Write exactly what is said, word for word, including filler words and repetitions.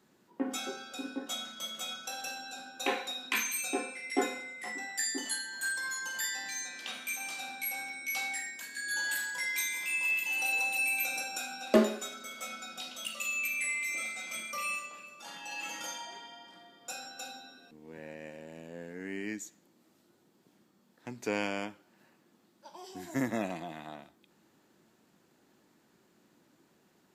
Where is Hunter?